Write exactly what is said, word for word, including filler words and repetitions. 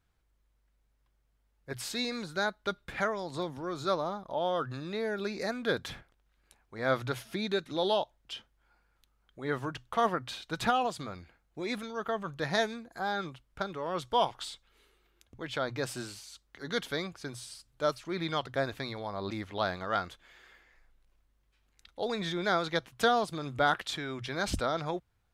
It seems that the perils of Rosella are nearly ended. We have defeated Lolotte. We have recovered the talisman. We even recovered the hen and Pandora's box, which I guess is a good thing, since that's really not the kind of thing you want to leave lying around. All we need to do now is get the talisman back to Genesta and hope